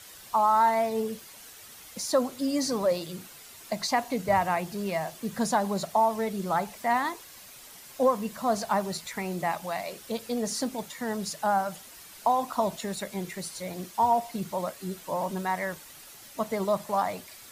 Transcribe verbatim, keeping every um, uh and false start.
I so easily accepted that idea because I was already like that, or because I was trained that way, in, in the simple terms of all cultures are interesting, all people are equal, no matter what they look like.